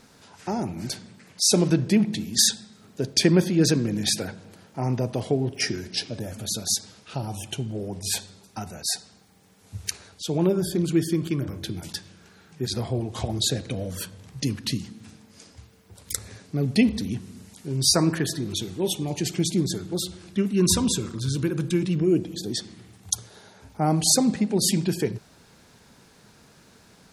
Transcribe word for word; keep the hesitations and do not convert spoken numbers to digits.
and some of the duties that Timothy as a minister and that the whole church at Ephesus have towards others. So one of the things we're thinking about tonight is the whole concept of duty. Now, duty, in some Christian circles, not just Christian circles, duty in some circles is a bit of a dirty word these days. Um, some people seem to think